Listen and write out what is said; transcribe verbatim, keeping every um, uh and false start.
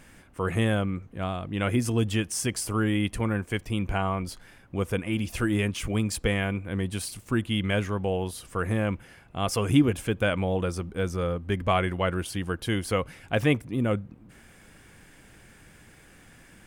for him. Uh, you know, he's a legit six three, two hundred fifteen pounds with an eighty-three inch wingspan. I mean, just freaky measurables for him. Uh, so he would fit that mold as a as a big-bodied wide receiver too. So I think, you know,